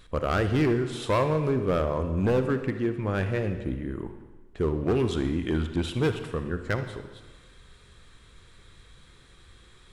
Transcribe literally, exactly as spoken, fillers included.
But I here solemnly vow never to give my hand to you till Wolsey is dismissed from your councils.